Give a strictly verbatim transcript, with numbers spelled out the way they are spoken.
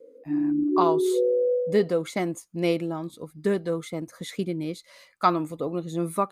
um, als de docent Nederlands of de docent geschiedenis. Kan er bijvoorbeeld ook nog eens een